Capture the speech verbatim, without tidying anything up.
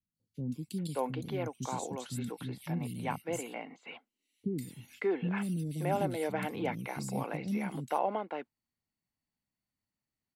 Tonki kierukkaa ulos sisuksistäni ja veri lensi. Kyllä, me olemme jo vähän iäkkään puoleisia, mutta oman tai